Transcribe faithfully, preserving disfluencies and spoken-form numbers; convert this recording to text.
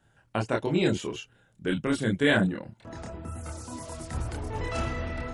hasta comienzos del presente año.